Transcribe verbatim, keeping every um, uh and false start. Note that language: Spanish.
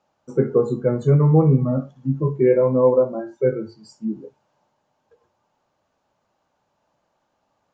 Respecto a su canción homónima, dijo que era una obra maestra irresistible.